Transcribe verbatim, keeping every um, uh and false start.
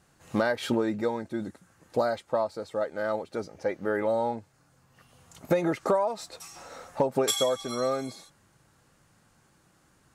I'm actually going through the flash process right now, which doesn't take very long. Fingers crossed. Hopefully it starts and runs.